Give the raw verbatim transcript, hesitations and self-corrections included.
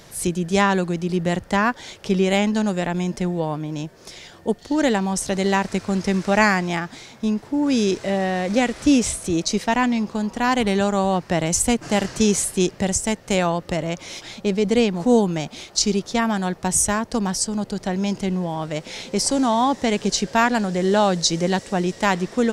di dialogo e di libertà che li rendono veramente uomini. Oppure la mostra dell'arte contemporanea, in cui eh, gli artisti ci faranno incontrare le loro opere, sette artisti per sette opere, e vedremo come ci richiamano al passato ma sono totalmente nuove, e sono opere che ci parlano dell'oggi, dell'attualità, di quello